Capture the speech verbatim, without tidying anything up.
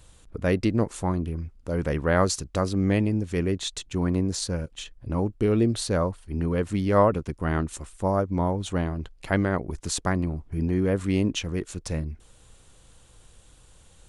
But they did not find him, though they roused a dozen men in the village to join in the search, and old Bill himself, who knew every yard of the ground for five miles round, came out with the spaniel, who knew every inch of it for ten.